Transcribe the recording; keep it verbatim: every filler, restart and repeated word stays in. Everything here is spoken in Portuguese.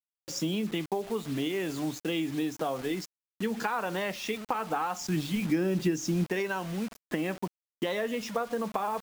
assim, tem poucos meses, uns três meses talvez, e um cara, né, chegadaço, gigante, assim, treina há muito tempo, e aí a gente batendo papo,